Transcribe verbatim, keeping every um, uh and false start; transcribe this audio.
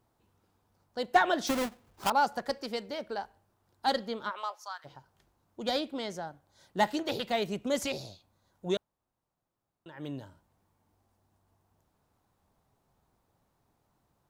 طيب تعمل شنو؟ خلاص تكتف يديك؟ لا، أردم أعمال صالحة وجايك ميزان. لكن دي حكاية يتمسح ويمنع منها.